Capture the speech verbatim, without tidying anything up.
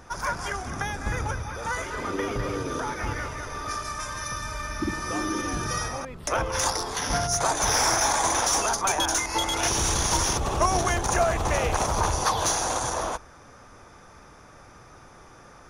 Slap. Slap. Slap my hand. Who will join me?